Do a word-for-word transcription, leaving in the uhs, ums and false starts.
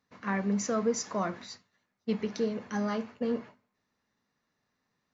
Army Service Corps. He became a lieutenant